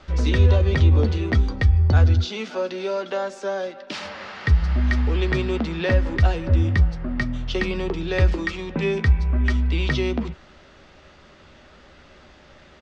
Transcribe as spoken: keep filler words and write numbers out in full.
See that biggie body, I the chief for the other side. Only me know the level I did. Sure you know the level you did. D J put